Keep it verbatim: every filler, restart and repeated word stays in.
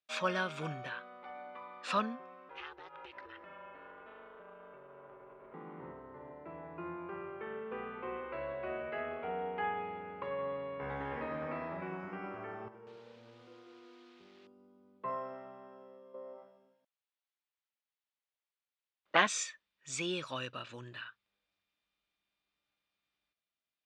Voller Wunder von Herbert Beckmann. Das Seeräuberwunder.